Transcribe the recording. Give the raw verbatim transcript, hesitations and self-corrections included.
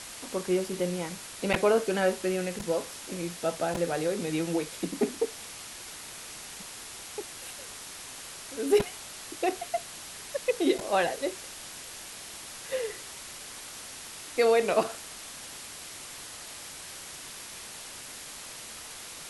porque ellos sí tenían. Y me acuerdo que una vez pedí un Xbox y mi papá le valió y me dio un Wii. Sí. Y yo, órale. Qué bueno.